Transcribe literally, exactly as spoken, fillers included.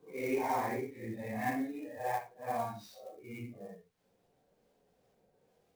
A I is dynamically adapt balance of A I.